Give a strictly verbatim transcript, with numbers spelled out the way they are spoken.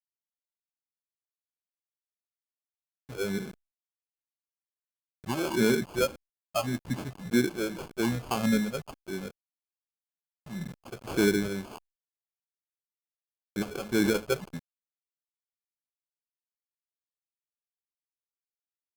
Abi küçük bir evin sahnelerine gerçekten